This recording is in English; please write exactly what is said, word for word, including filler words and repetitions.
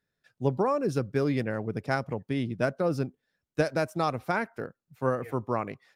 LeBron is a billionaire with a capital B. That doesn't that that's not a factor for yeah. for Bronny.